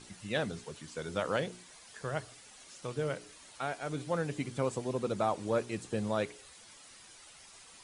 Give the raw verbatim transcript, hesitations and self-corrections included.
P P M is what you said. Is that right? Correct. Still do it. I, I was wondering if you could tell us a little bit about what it's been like